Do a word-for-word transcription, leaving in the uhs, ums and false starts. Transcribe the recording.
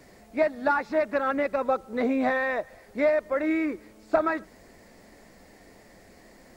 ये लाशें गिराने का वक्त नहीं है, ये बड़ी समझ